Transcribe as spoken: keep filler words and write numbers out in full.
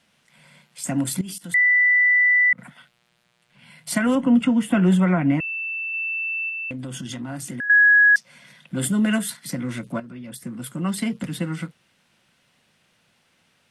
Estamos listos para el programa. Saludo con mucho gusto a Luz Balvanera, viendo sus llamadas telefónicas. Los números, se los recuerdo, ya usted los conoce, pero se los recuerdo.